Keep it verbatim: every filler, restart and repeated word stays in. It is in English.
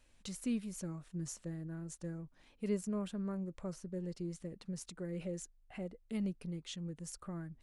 Deceive yourself, Miss Van Arsdale. It is not among the possibilities that Mister Grey has had any connection with this crime.